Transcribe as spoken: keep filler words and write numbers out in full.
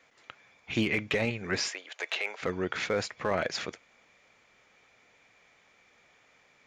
He again received the King Farouk First Prize for the